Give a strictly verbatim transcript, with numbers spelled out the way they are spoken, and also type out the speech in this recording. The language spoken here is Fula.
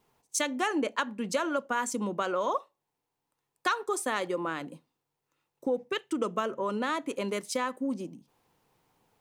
caggal nde Abdou Diallo paasi mo bal o kanko Sadio Mané ko pettuɗo bal o naati e nder caakuuji ɗi